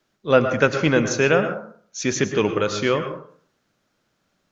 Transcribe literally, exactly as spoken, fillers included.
L'entitat financera, si accepta l'operació,